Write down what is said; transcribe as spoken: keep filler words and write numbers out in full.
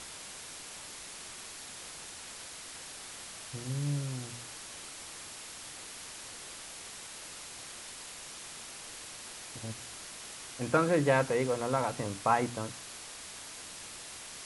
Mm, Entonces ya te digo, no lo hagas en Python.